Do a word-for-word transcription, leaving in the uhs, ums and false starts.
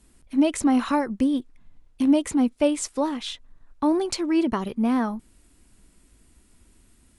It makes my heart beat. It makes my face flush, only to read about it now.